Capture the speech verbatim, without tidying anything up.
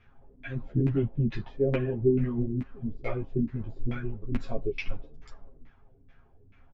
Ein Flügel bietet Ferienwohnungen, im Saal finden bisweilen Konzerte statt.